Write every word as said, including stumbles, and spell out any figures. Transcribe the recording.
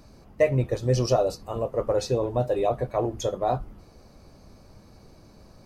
Tècniques més usades en la preparació del material que cal observar: